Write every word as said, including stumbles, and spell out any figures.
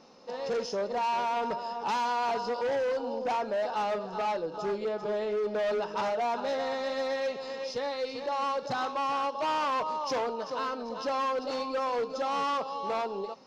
که شدم از اون دم اول توی بین الحرمین شیدا تماقا چون هم جانی و جانان